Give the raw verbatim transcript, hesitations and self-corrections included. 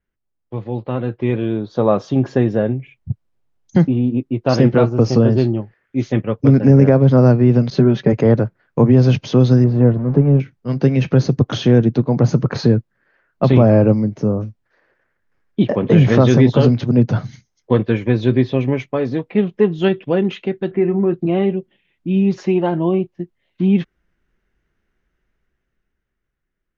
para voltar a ter, sei lá, cinco seis anos e e estar Sem em casa sem fazer preocupações. nenhum. E sem Nem, preocupações, nem é. ligavas nada à vida, não sabias o que é que era. Ouvias as pessoas a dizer, não tenhas, não tenhas pressa para crescer e tu com pressa para crescer. Opa, Sim. era muito. E A quantas vezes eu infância é uma disse, coisa ao- muito bonita. quantas vezes eu disse aos meus pais, eu quero ter dezoito anos, que é para ter o meu dinheiro e ir sair à noite e ir